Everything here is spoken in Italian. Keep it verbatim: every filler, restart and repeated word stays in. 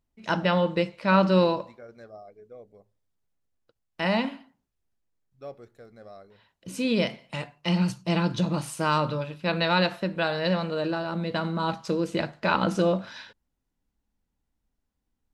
Abbiamo Di beccato... carnevale, dopo. Eh? Dopo il carnevale. Sì, eh, era, era già passato, cioè, il carnevale a febbraio, noi siamo andati là a metà marzo così a caso.